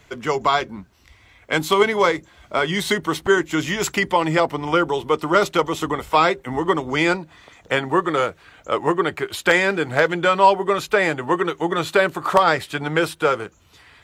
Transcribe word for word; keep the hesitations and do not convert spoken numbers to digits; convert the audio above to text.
of Joe Biden. And so anyway, uh, you super spirituals, you just keep on helping the liberals, but the rest of us are going to fight, and we're going to win, and we're going to uh, we're going to stand, and having done all, we're going to stand, and we're going to we're going to stand for Christ in the midst of it.